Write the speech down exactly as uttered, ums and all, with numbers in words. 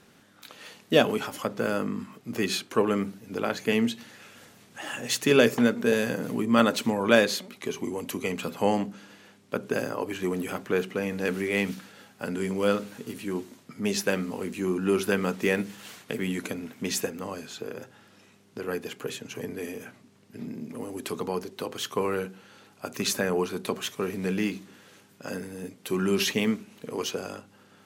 Yeah, we have had um, this problem in the last games. Still, I think that uh, we manage more or less because we won two games at home. But uh, obviously, when you have players playing every game and doing well, if you miss them or if you lose them at the end, maybe you can miss them. No, is uh, the right expression. So in the in, when we talk about the top scorer, at this time I was the top scorer in the league, and to lose him, it was a